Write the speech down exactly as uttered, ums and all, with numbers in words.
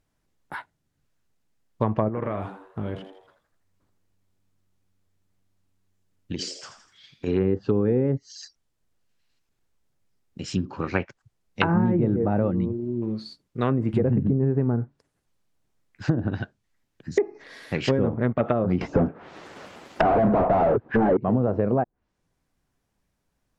Juan Pablo Rada, a ver. Listo. Eso es, es incorrecto. Es Ay, Miguel Baroni. Jesús. No, ni siquiera sé quién es ese man. Bueno, Listo, empatados. listo. Ahora empatados. Vamos a hacerla.